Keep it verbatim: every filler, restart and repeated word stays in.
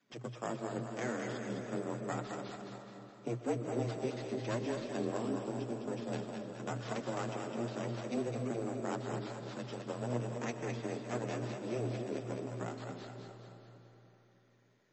to cause errors in the criminal process. He frequently speaks to judges and law enforcement personnel about psychological insights into the criminal process, such as the relative accuracy of evidence used in the criminal process.